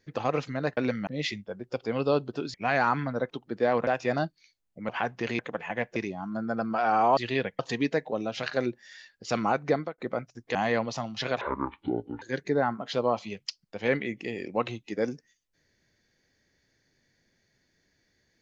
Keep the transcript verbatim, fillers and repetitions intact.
تحرف منك اتكلم ماشي، انت اللي انت بتعمله دوت بتؤذي. لا يا عم، انا التيك بتاعي بتاعتي انا، وما حد غيرك بالحاجات كتير. يا عم انا لما اقعد غيرك اقعد في بيتك ولا اشغل سماعات جنبك يبقى انت تتكلم معايا، ومثلا مشغل حاجه بتاعتك. غير كده يا عم مالكش دعوه فيها. انت فاهم إيه- إيه وجه الجدال؟